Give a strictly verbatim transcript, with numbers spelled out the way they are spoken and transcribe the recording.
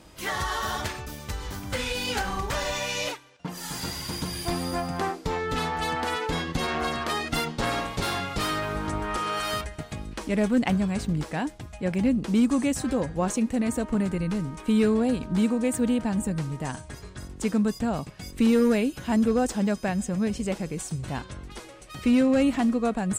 여러분 안녕하십니까? 여기는 미국의 수도 워싱턴에서 보내드리는 브이오에이 미국의 소리 방송입니다. 지금부터 브이오에이 한국어 저녁 방송을 시작하겠습니다. 브이오에이 한국어 방송